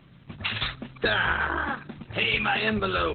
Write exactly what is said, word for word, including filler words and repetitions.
Ah, hey, my envelope.